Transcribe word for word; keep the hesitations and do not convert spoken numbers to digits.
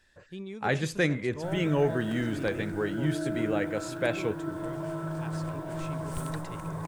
He knew I just think it's being overused, I think, where it used to be like a special tool.